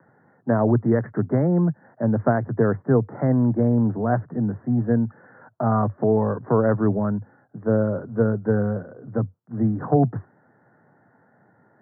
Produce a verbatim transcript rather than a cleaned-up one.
Now, with the extra game and the fact that there are still ten games left in the season uh, for for everyone, the the the the the hopes